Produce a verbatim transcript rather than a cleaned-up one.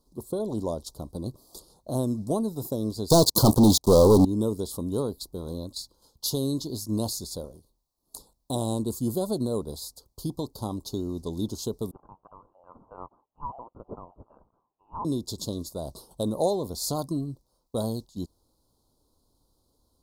a fairly large company. And one of the things is, as companies grow, and you know this from your experience, change is necessary. And if you've ever noticed, people come to the leadership of you need to change that. And all of a sudden, right, you